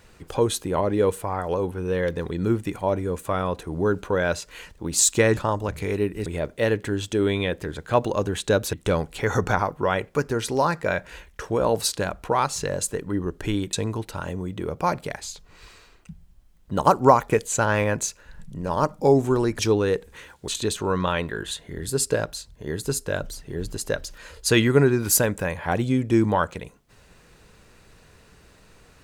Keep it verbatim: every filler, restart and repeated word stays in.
We post the audio file over there, then we move the audio file to WordPress. We schedule complicated. We have editors doing it. There's a couple other steps I don't care about, right? But there's like a twelve-step process that we repeat single time we do a podcast. Not rocket science, not overly lit. It's just reminders. Here's the steps, here's the steps, here's the steps. So you're going to do the same thing. How do you do marketing?